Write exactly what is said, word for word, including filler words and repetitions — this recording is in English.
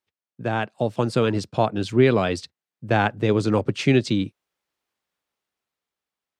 that Alfonso and his partners realized that there was an opportunity